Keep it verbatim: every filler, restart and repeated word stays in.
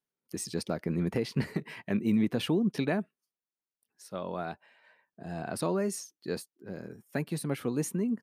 this is just like an invitation, an invitation til det. So uh, uh, as always, just uh, thank you so much for listening